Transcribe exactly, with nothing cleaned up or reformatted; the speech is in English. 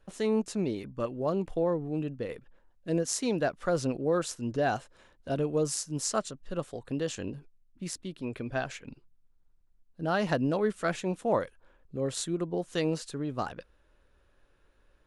nothing to me but one poor wounded babe, and it seemed at present worse than death that it was in such a pitiful condition, bespeaking compassion. And I had no refreshing for it, nor suitable things to revive it.